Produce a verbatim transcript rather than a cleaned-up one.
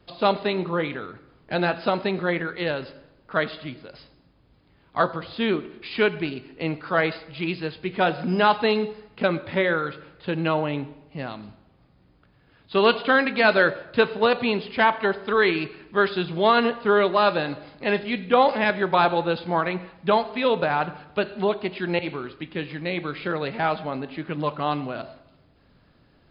something greater, and that something greater is Christ Jesus. Our pursuit should be in Christ Jesus because nothing compares to knowing Him. So let's turn together to Philippians chapter three, verses one through eleven. And if you don't have your Bible this morning, don't feel bad, but look at your neighbors, because your neighbor surely has one that you can look on with.